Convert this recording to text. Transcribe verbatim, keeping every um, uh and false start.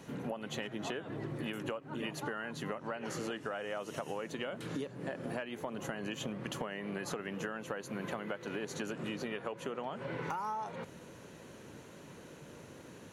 won the championship. You've got the experience. You've got ran the Suzuka eighty hours a couple of weeks ago. Yep. How, how do you find the transition between the sort of endurance race and then coming back to this? Does it, do you think it helps you at all? Uh